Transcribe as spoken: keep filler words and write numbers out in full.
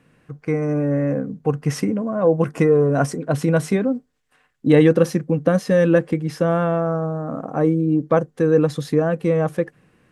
porque, porque sí nomás, o porque así, así nacieron. Y hay otras circunstancias en las que quizá hay parte de la sociedad que afecta.